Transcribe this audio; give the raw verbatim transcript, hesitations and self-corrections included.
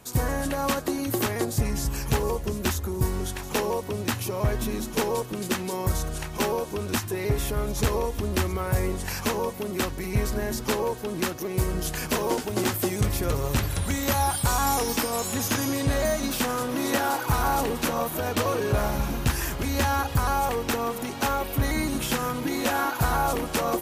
Stand our defenses, open the schools, open the churches, open the mosque, open the stations, open your mind, open your business, open your dreams, open your future. We are out of discrimination, we are out of Ebola, we are out of the affliction, we are out of